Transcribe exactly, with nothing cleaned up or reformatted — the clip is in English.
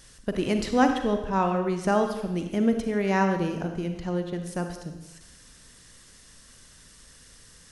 But the intellectual power results from the immateriality of the intelligent substance.